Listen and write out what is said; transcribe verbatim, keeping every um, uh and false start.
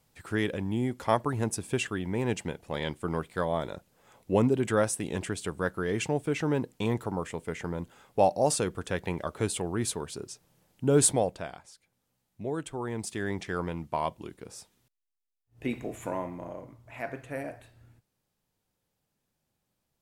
to create a new comprehensive fishery management plan for North Carolina, one that addressed the interests of recreational fishermen and commercial fishermen while also protecting our coastal resources. No small task. Moratorium Steering Chairman Bob Lucas. People from um, Habitat,